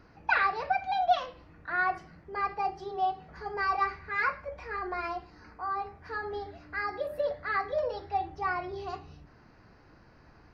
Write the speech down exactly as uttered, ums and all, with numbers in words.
तारे बदलेंगे। आज माता जी ने हमारा हाथ थामा है और हमें आगे से आगे लेकर जा रही है।